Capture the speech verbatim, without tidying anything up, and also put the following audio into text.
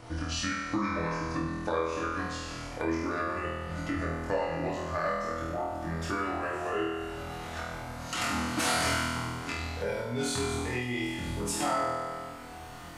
You could see pretty much within five seconds I was grabbing it. It didn't have a problem, it wasn't hot, I could work with the material right away. And this is a, what's hot